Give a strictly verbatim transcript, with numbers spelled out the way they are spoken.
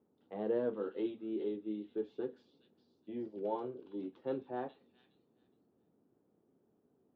Add ever A D A V Fish six. You've won the ten pack